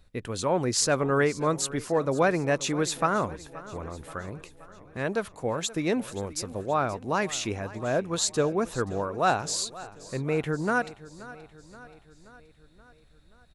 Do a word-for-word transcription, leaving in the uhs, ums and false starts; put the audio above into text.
It was only seven or eight months before the wedding that she was found, went on Frank. And of course, the influence of the wild life she had led was still with her more or less, and made her not...